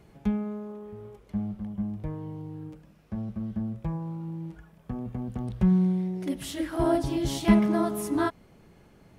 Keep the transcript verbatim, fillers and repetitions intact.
Ty przychodzisz jak noc ma